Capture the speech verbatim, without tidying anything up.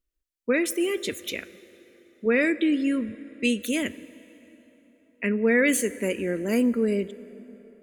Where's the edge of Jim? Where do you begin? And where is it that your language